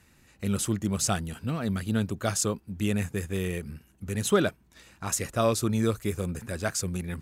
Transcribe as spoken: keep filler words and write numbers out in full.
en los últimos años, ¿no? Imagino en tu caso vienes desde Venezuela hacia Estados Unidos, que es donde está Jacksonville